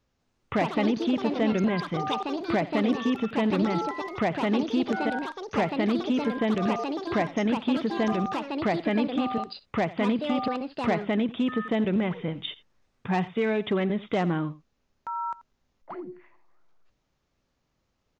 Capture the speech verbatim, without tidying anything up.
Press any key to send a message. Press any key to send a message. Press any key to send. Press any key to send a message. Press any key to send a. Press any key to. Press any key to. Press any key to send a message. Press zero to end this demo.